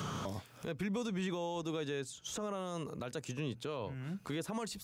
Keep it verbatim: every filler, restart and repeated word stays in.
어. 빌보드 뮤직 어워드가 이제 수상을 하는 날짜 기준이 있죠. 음. 그게 삼월 십사